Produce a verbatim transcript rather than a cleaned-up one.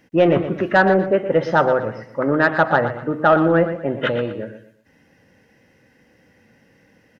Tiene típicamente tres sabores, con una capa de fruta o nuez entre ellos.